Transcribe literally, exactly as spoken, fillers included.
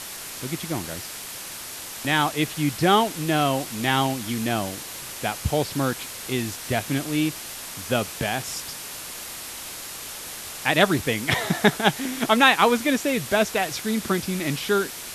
They'll get you going, guys. Now, if you don't know, now you know that Pulse merch is definitely the best at everything. I'm not, I was going to say best at screen printing and shirt